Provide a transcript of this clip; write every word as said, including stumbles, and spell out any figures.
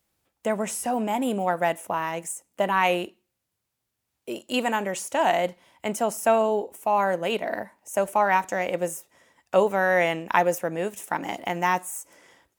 there were so many more red flags than I even understood until so far later, so far after it was over and I was removed from it. And that's